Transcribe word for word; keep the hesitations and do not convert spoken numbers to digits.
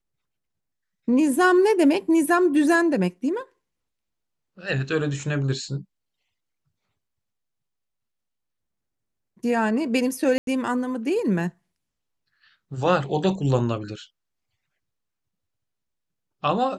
Nizam ne demek? Nizam düzen demek, değil mi? Evet, öyle düşünebilirsin. Yani benim söylediğim anlamı değil mi? Var, o da kullanılabilir. Ama